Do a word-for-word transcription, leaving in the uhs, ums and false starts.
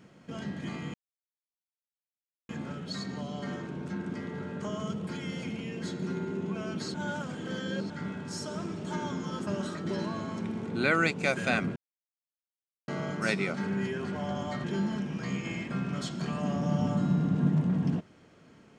Lyric F M Radio.